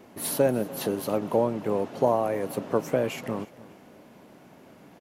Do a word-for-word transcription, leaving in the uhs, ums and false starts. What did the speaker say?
Sentences I'm going to apply as a professional.